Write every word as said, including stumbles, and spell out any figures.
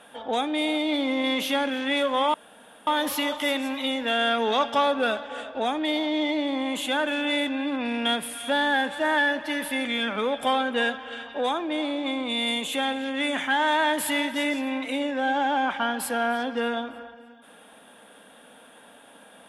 ومن شر غاسق إذا وقب ومن شر النفاثات في العقد ومن شر حاسد إذا حسد.